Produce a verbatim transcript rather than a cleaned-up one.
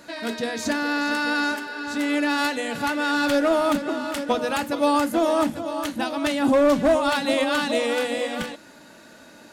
نکشم شیر علی خم برو قدرت بازو نغمه هو هو علی علی